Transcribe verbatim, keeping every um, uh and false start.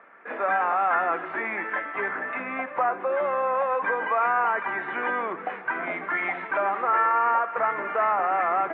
Σάξι και χτύπα το κοβάκι σου, η πίστα να τραντάξει.